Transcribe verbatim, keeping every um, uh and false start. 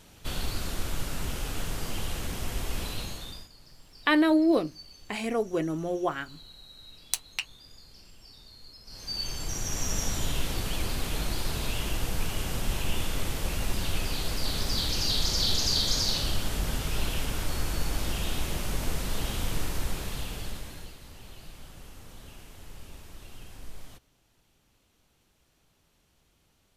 An awuon ahero gweno mowang'.